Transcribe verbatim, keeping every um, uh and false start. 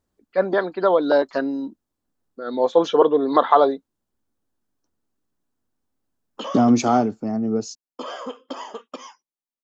كان بيعمل كده ولا كان ما ما وصلش برضو للمرحله دي؟ لا مش عارف يعني، بس